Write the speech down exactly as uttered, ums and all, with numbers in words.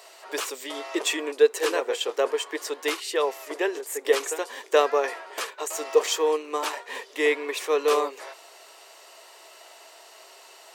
Bist du wie Itchin und der Tellerwäscher, dabei spielst du dich auf wie der letzte Gangster. Dabei hast du doch schon mal gegen mich verloren.